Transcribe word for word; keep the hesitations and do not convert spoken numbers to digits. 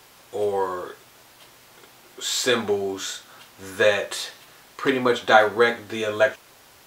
or symbols that pretty much direct the elect